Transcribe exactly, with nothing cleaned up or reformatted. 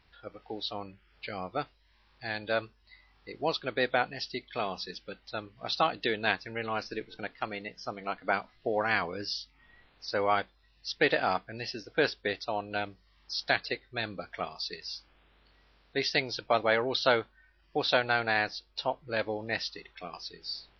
of a course on Java, and um, it was going to be about nested classes, but um, I started doing that and realised that it was going to come in at something like about four hours, so I split it up, and this is the first bit on um, static member classes. These things, by the way, are also also known as top-level nested classes.